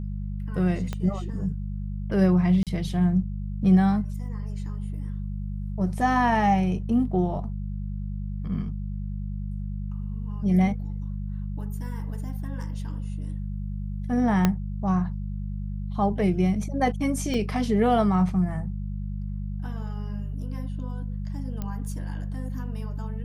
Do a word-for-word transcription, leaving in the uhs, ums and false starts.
啊，对，是学生。对，我还是学生。你呢？你在哪里上学啊？我在英国。嗯，哦，你嘞？英国。我在我在芬兰上学。芬兰，哇，好北边。现在天气开始热了吗？芬兰？嗯，应该说开始暖起来了，但是它没有到热。